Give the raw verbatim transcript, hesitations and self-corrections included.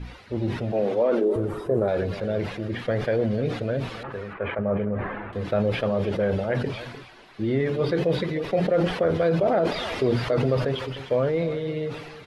Tudo com bom óleo, sei lá, é um cenário que o Bitcoin caiu muito, né? A gente está chamado no, tá no chamado de bear market. E você conseguiu comprar Bitcoin mais barato. Você está com bastante Bitcoin e